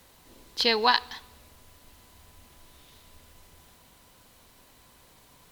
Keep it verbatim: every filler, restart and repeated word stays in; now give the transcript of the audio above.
Cewek